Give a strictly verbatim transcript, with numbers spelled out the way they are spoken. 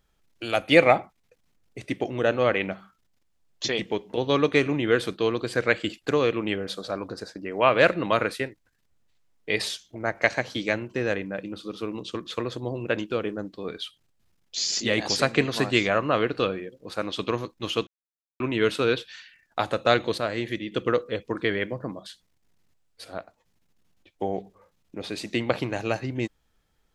la Tierra es tipo un grano de arena. Y Sí, tipo todo lo que es el universo, todo lo que se registró del universo, o sea, lo que se, se llegó a ver nomás recién, es una caja gigante de arena y nosotros solo, solo- solo somos un granito de arena en todo eso. Y sí, hay así cosas que no mismo se es. llegaron a ver todavía. O sea, nosotros, nosotros, el universo es hasta tal cosa es infinito, pero es porque vemos nomás. O sea, tipo, no sé si te imaginas las dimensiones